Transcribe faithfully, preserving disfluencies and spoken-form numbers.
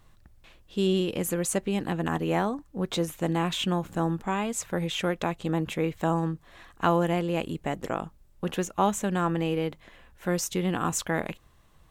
He is the recipient of an Ariel, which is the National Film Prize for his short documentary film Aurelia y Pedro, which was also nominated for a student Oscar.